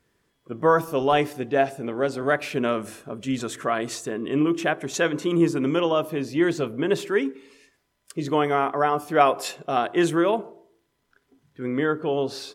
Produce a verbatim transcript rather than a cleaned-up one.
the birth, the life, the death, and the resurrection of, of Jesus Christ. And in Luke chapter seventeen, he's in the middle of his years of ministry. He's going around throughout uh, Israel, doing miracles,